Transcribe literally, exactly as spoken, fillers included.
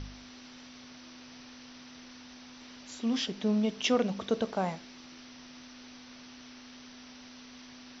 слушай ты у меня черно кто такая